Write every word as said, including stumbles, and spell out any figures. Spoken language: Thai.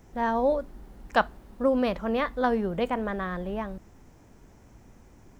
แล้วกับรูมเมทคนนี้เราอยู่ด้วยกันมานานหรือยัง